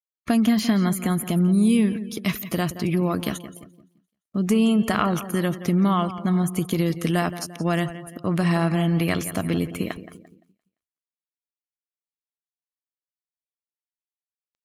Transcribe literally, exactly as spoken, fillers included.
Den kan kännas ganska mjuk efter att du yogat. Och det är inte alltid optimalt när man sticker ut i löpspåret och behöver en del stabilitet.